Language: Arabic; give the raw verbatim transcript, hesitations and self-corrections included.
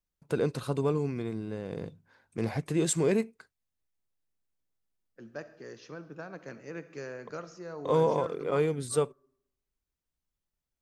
حتى الانتر خدوا بالهم من ال من الحته دي. اسمه ايريك. الباك الشمال بتاعنا كان ايريك جارسيا اه وجيرارد ايوه مارتن. بالظبط.